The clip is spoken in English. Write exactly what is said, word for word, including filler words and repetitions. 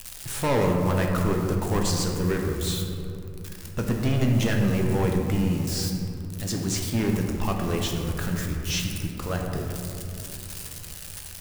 I followed when I could the courses of the rivers, but the demon generally avoided these, as it was here that the population of the country chiefly collected.